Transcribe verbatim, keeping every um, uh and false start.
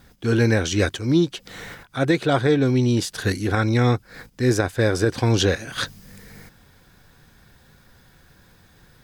de l'énergie atomique, a déclaré le ministre iranien des Affaires étrangères.